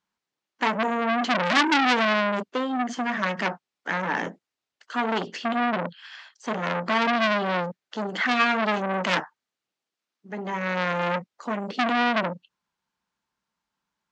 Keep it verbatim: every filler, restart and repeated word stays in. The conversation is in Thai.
แปด โมง ถึง ห้า โมงเย็น มีตติง ใช่ไหมคะ กับ อ่า คอลลีกที่นู่น เสร็จแล้วก็มีกินข้าวเย็นกับบรรดาคนที่นู่น